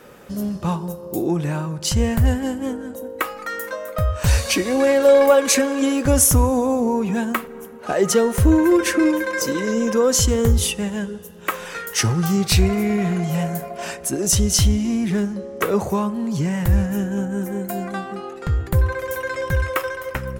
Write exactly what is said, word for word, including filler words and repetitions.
拥抱不了解，只为了完成一个夙愿，还将付出几多鲜血，忠义直言，自欺欺人的谎言。